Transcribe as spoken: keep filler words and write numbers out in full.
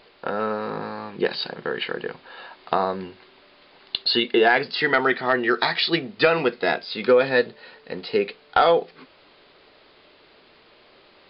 Um, yes, I'm very sure I do. Um, so it adds it to your memory card, and you're actually done with that. So you go ahead and take out